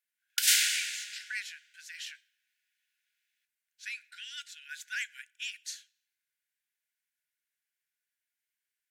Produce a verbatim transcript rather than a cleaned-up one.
treasured possession. So in God's eyes, they were it.